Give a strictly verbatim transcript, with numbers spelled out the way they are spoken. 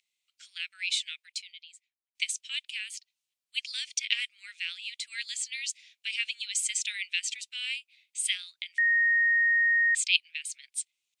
collaboration opportunities, this podcast. We'd love to add more value to our listeners by having you assist our investors buy, sell, and f- estate investments.